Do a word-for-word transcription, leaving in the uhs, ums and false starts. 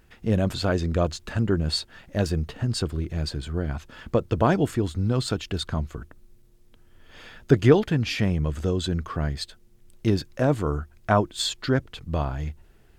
in emphasizing God's tenderness as intensively as his wrath. But the Bible feels no such discomfort. The guilt and shame of those in Christ is ever outstripped by